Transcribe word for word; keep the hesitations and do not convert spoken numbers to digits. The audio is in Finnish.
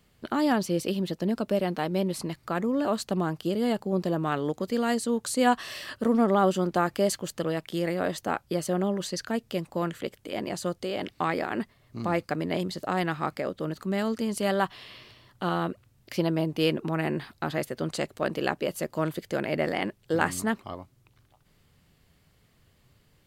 Ajan siis ihmiset on joka perjantai mennyt sinne kadulle ostamaan kirjoja, kuuntelemaan lukutilaisuuksia, runonlausuntaa, keskusteluja kirjoista. Ja se on ollut siis kaikkien konfliktien ja sotien ajan mm. paikka, minne ihmiset aina hakeutuu. Nyt kun me oltiin siellä, äh, sinne mentiin monen aseistetun checkpointin läpi, että se konflikti on edelleen läsnä. Mm, aivan.